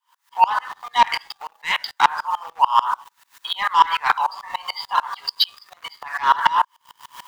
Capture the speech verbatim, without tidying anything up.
Vor neunzehnhundert ist Robert Asamoah, ehemaliger Außenminister und Justizminister Ghanas,